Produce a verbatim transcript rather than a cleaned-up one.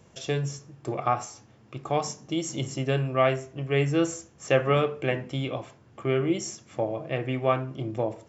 questions to ask, because this incident rise, raises several plenty of queries for everyone involved.